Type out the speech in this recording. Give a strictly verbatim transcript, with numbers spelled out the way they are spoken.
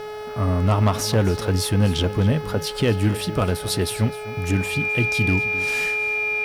un art martial traditionnel japonais pratiqué à Dulphy par l'association Dulphy Aikido.